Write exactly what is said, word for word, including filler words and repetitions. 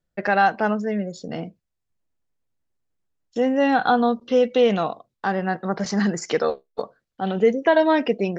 だから楽しみですね。全然、あの、ペイペイの、あれな、私なんですけど、あの、デジタルマーケティン